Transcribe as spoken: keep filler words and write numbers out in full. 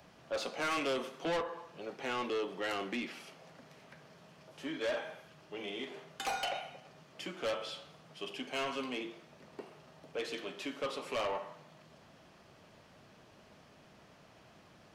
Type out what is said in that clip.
That's a pound of pork and a pound of ground beef. To that, we need two cups, so it's two pounds of meat, basically two cups of flour,